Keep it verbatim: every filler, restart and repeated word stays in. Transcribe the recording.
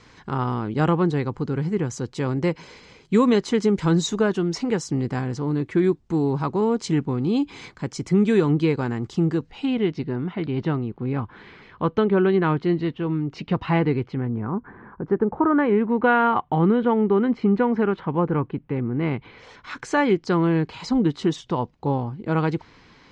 어, 여러 번 저희가 보도를 해드렸었죠. 근데 요 며칠 지금 변수가 좀 생겼습니다. 그래서 오늘 교육부하고 질본이 같이 등교 연기에 관한 긴급 회의를 지금 할 예정이고요. 어떤 결론이 나올지 이제 좀 지켜봐야 되겠지만요. 어쨌든 코로나십구가 어느 정도는 진정세로 접어들었기 때문에 학사 일정을 계속 늦출 수도 없고 여러 가지